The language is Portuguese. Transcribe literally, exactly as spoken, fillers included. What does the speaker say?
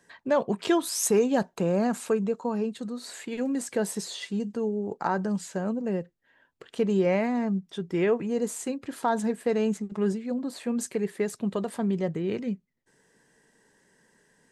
Não, o que eu sei até foi decorrente dos filmes que eu assisti do Adam Sandler, porque ele é judeu e ele sempre faz referência, inclusive um dos filmes que ele fez com toda a família dele.